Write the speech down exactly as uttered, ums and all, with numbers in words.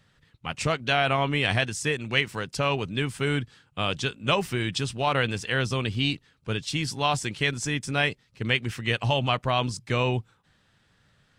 My truck died on me. I had to sit and wait for a tow with new food, uh, just, no food, just water in this Arizona heat. But a Chiefs loss in Kansas City tonight can make me forget all my problems. Go